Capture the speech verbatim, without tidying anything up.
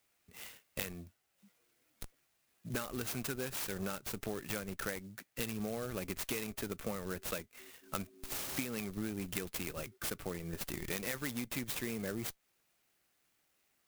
and not listen to this or not support Johnny Craig anymore. Like, it's getting to the point where it's like I'm feeling really guilty, like, supporting this dude. And every YouTube stream, every